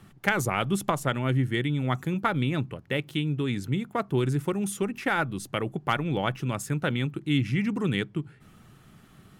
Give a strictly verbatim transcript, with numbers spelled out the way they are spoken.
Casados passaram a viver em um acampamento até que em dois mil e quatorze foram sorteados para ocupar um lote no assentamento Egídio Bruneto,